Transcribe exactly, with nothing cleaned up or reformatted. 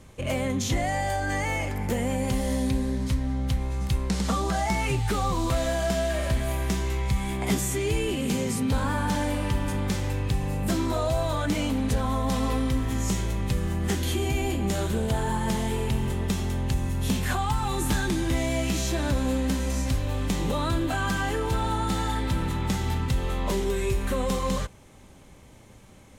Angelic band, awake, O earth, and see His might. The morning dawns, the King of light. He calls the nations one by one. Awake, O